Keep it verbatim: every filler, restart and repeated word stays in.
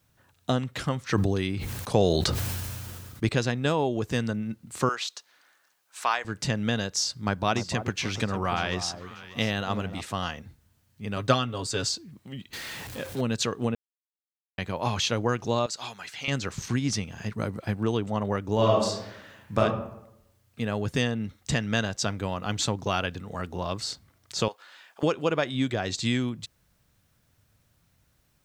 uncomfortably cold, because I know within the first five or ten minutes, my body temperature is going to rise, and I'm going to be fine. You know, Don knows this. When it's when I go, oh, should I wear gloves? Oh, my hands are freezing. I I, I really want to wear gloves, but you know, within ten minutes, I'm going, I'm so glad I didn't wear gloves. So, what what about you guys? Do you?